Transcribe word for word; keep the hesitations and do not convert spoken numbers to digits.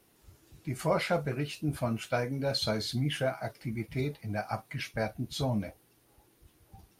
Die Forscher berichten von steigender seismischer Aktivität in der abgesperrten Zone.